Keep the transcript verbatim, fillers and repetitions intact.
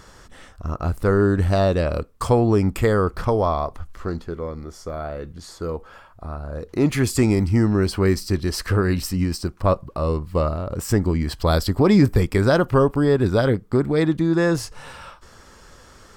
Uh, a third had a Colin Care Co-op printed on the side. So uh, interesting and humorous ways to discourage the use of, pu- of uh, single-use plastic. What do you think? Is that appropriate? Is that a good way to do this?